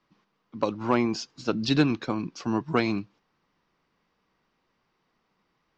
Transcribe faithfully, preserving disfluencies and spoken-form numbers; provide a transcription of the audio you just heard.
About brains that didn't come from a brain.